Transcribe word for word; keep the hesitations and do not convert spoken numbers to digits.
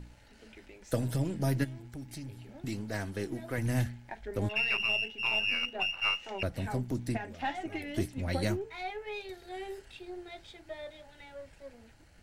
Tổng thống Biden Putin điện đàm về Ukraine. Tổng và Tổng thống Putin tuyệt ngoại giao.